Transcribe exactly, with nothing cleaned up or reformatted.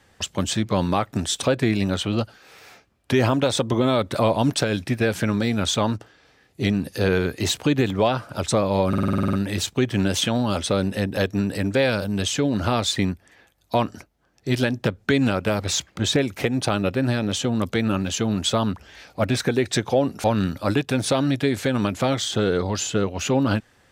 principper om magtens tredeling osv., det er ham, der så begynder at omtale de der fænomener som en øh, esprit de loi, altså en esprit de nation, altså en, en, at en, enhver nation har sin ånd. Et eller andet, der binder, der specielt kendetegner den her nation og binder nationen sammen. Og det skal ligge til grund for ånden. Og lidt den samme idé finder man faktisk øh, hos øh, Rousseau, når han